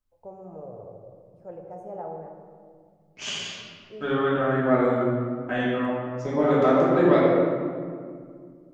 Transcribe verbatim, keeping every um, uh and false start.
como, híjole, casi a la una. Pero Y bueno, igual, ahí no se guardó tanto, pero igual.